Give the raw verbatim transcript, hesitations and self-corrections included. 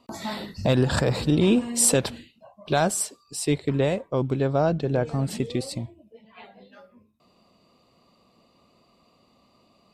Elle relie cette place circulaire au boulevard de la Constitution.